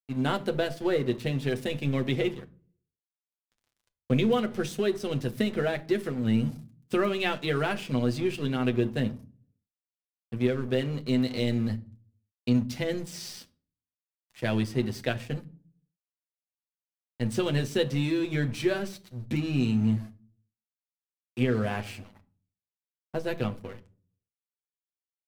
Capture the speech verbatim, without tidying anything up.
not the best way to change their thinking or behavior. When you want to persuade someone to think or act differently, throwing out irrational is usually not a good thing. Have you ever been in an intense, shall we say, discussion? And someone has said to you, you're just being irrational. How's that going for you?